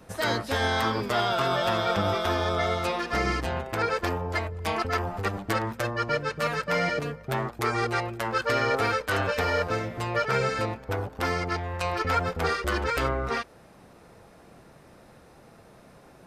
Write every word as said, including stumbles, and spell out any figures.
September.